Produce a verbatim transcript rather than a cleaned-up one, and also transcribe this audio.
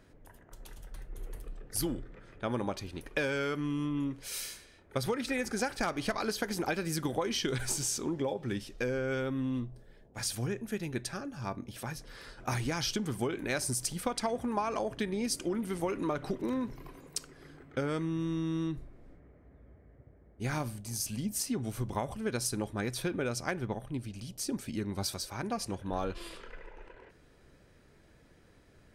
So, da haben wir nochmal Technik. Ähm, was wollte ich denn jetzt gesagt haben? Ich habe alles vergessen. Alter, diese Geräusche, das ist unglaublich. Ähm, was wollten wir denn getan haben? Ich weiß... Ach ja, stimmt, wir wollten erstens tiefer tauchen mal auch demnächst und wir wollten mal gucken... Ähm... Ja, dieses Lithium, wofür brauchen wir das denn nochmal? Jetzt fällt mir das ein, wir brauchen irgendwie Lithium für irgendwas. Was war denn das nochmal?